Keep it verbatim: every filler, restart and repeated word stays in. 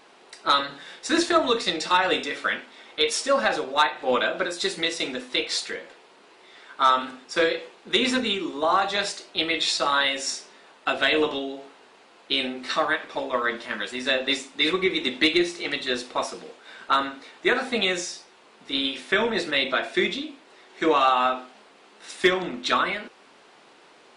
Um, so this film looks entirely different. It still has a white border, but it's just missing the thick strip. Um, so these are the largest image size available in current Polaroid cameras. These are these these will give you the biggest images possible. Um, the other thing is the film is made by Fuji, who are film giants.